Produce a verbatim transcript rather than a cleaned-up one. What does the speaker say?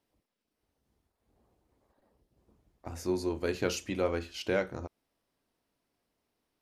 Ach so, so welcher Spieler welche Stärken hat.